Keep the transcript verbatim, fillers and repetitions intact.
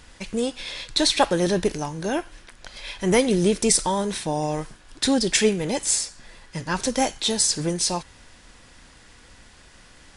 acne, just rub a little bit longer, and then you leave this on for two to three minutes, and after that just rinse off.